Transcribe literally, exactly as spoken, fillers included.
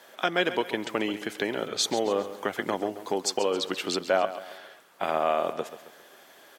I made a book in twenty fifteen, a smaller graphic novel called Swallows, which was about uh, the